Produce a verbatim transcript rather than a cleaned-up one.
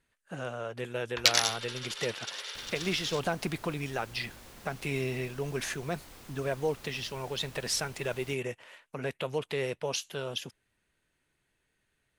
uh, del, della, dell'Inghilterra, e lì ci sono tanti piccoli villaggi, tanti lungo il fiume, dove a volte ci sono cose interessanti da vedere. Ho letto a volte post su